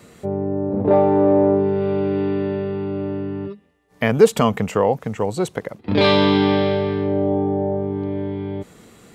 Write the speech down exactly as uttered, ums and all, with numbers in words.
And this tone control controls this pickup.